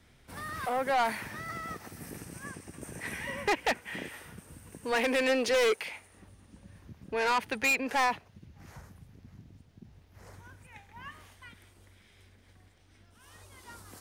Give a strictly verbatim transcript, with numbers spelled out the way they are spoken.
Oh god. Landon and Jake went off the beaten path.